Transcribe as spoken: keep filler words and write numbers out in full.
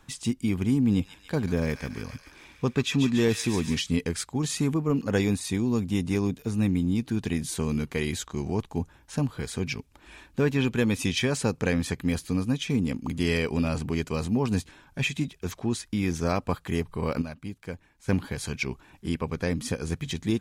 и времени, когда это было. Вот почему для сегодняшней экскурсии выбран район Сеула, где делают знаменитую традиционную корейскую водку самхэ соджу. Давайте же прямо сейчас отправимся к месту назначения, где у нас будет возможность ощутить вкус и запах крепкого напитка самхэ соджу и попытаемся запечатлеть